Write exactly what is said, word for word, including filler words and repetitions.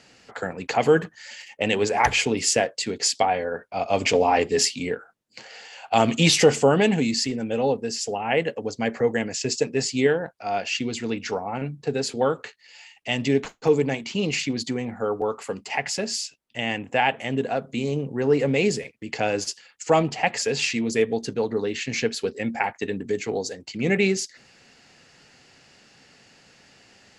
currently covered, and it was actually set to expire uh, of July this year. Um, Istra Furman, who you see in the middle of this slide, was my program assistant this year. Uh, she was really drawn to this work, and due to COVID nineteen, she was doing her work from Texas, and that ended up being really amazing because from Texas, she was able to build relationships with impacted individuals and communities.